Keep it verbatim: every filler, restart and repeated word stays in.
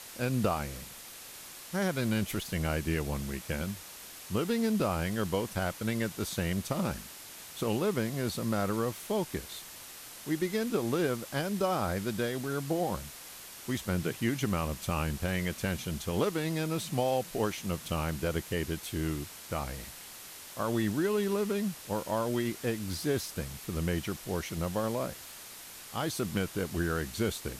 and dying. I had an interesting idea one weekend. Living and dying are both happening at the same time, so living is a matter of focus. We begin to live and die the day we are born. We spend a huge amount of time paying attention to living and a small portion of time dedicated to dying. Are we really living, or are we existing for the major portion of our life? I submit that we are existing,